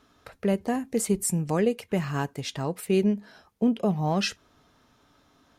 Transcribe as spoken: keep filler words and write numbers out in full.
Laubblätter besitzen wollig behaarte Staubfäden und orange